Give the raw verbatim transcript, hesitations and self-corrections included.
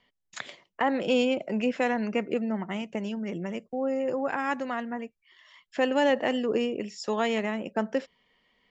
قام ايه جه فعلا جاب ابنه معاه تاني يوم للملك و- وقعدوا مع الملك. فالولد قال له ايه الصغير يعني كان طفل